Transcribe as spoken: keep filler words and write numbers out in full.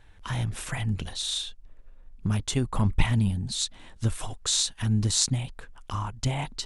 I am friendless. My two companions, the fox and the snake, are dead.